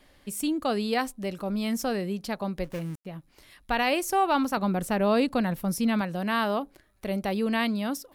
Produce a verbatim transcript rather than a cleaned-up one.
y cinco días del comienzo de dicha competencia. Para eso vamos a conversar hoy con Alfonsina Maldonado, treinta y un años,